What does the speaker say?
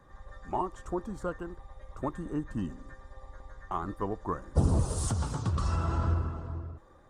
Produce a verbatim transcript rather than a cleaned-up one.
March twenty-second, twenty eighteen. I'm Philip Gray.